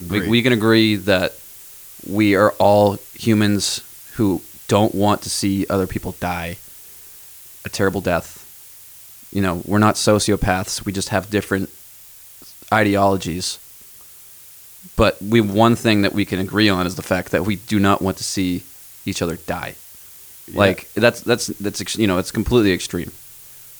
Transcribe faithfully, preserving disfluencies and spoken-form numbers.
We, we can agree that we are all humans who don't want to see other people die a terrible death. You know, we're not sociopaths. We just have different ideologies. But we one thing that we can agree on is the fact that we do not want to see each other die. Yeah. Like that's that's that's you know it's completely extreme.